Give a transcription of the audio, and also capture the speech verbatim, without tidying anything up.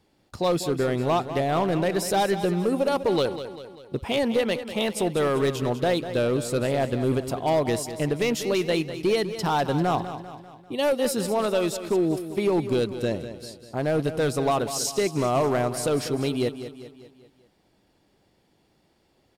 closer during lockdown, and they decided to move it up a little. The pandemic canceled their original date, though, so they had to move it to August, and eventually they did tie the knot. You know, this is one of those cool feel-good things. I know that there's a lot of stigma around social media